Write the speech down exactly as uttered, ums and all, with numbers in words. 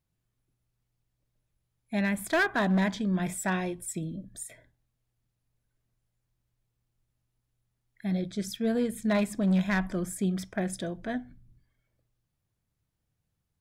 And I start by matching my side seams. And it just really is nice when you have those seams pressed open.